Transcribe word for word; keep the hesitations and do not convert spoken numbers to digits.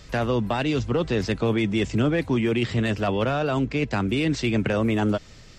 detectado varios brotes de COVID diecinueve cuyo origen es laboral, aunque también siguen predominando